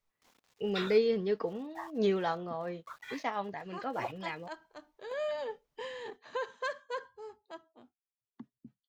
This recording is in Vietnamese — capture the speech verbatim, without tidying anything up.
Mình đi hình như cũng nhiều lần rồi, biết sao hông? Tại mình có bạn làm ở